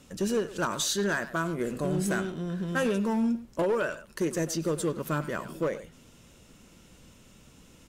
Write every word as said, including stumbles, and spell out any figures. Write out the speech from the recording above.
就是老师来帮员工上，嗯嗯、那员工偶尔可以在机构做个发表会。